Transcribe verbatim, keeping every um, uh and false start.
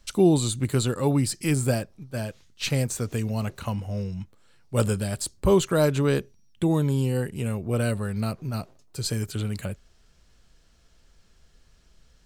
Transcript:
schools is because there always is that that chance that they want to come home, whether that's postgraduate, during the year, you know, whatever. And not not to say that there's any kind of